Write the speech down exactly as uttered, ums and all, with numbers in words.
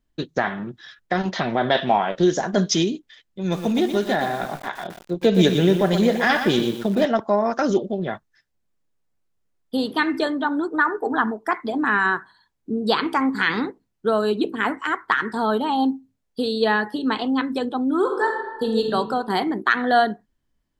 Thực giảm căng thẳng và mệt mỏi, thư giãn tâm trí. Nhưng mà không biết với cả à, cái cái việc liên quan đến huyết áp thì không biết nó có tác dụng không nhỉ? Thì ngâm chân trong nước nóng cũng là một cách để mà giảm căng thẳng rồi giúp hạ huyết áp tạm thời đó em. Thì à, khi mà em ngâm chân trong nước á, thì nhiệt độ cơ thể mình tăng lên,